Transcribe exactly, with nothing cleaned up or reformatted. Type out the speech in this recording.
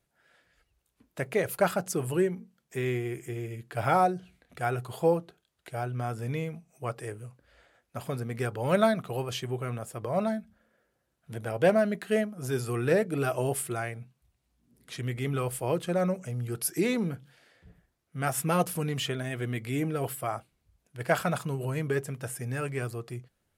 תקף, ככה צוברים אה, אה, קהל, קהל לקוחות, קהל מאזינים, whatever. נכון, זה מגיע באונליין, קרוב השיווק היום נעשה באונליין, ובהרבה מהמקרים זה זולג לאופליין. כשמגיעים להופעות שלנו, הם יוצאים מהסמארטפונים שלהם ומגיעים להופעה. וככה אנחנו רואים בעצם את הסינרגיה הזאת